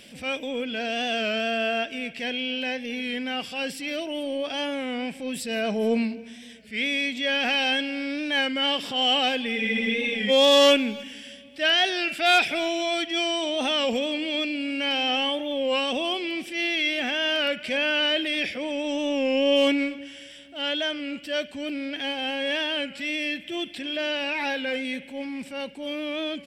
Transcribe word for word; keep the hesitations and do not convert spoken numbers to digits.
فأولئك الذين خسروا أنفسهم في جهنم خالدون تلفح وجوههم النار وهم فيها كالحون ألم تكن آياتي تتلى عليكم فكنتم